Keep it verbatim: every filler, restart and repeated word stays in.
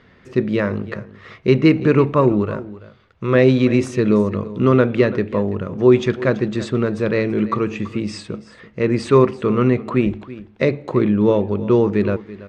bianca, ed ebbero paura. Ma egli disse loro: non abbiate paura, voi cercate Gesù Nazareno, il crocifisso. È risorto, non è qui. Ecco il luogo dove